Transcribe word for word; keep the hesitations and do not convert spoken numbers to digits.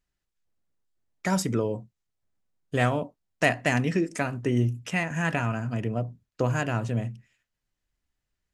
เก้าสิบโลแล้วแต่แต่อันนี้คือการันตีแค่ห้าดาวนะหมายถึงว่าตัวห้าดาวใช่ไหม